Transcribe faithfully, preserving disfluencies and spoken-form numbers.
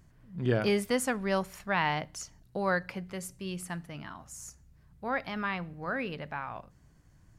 Yeah. Is this a real threat, or could this be something else? Or am I worried about